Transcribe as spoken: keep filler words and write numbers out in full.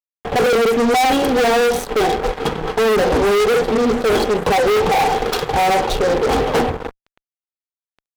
But it was money well spent on the greatest resources that we have, our children.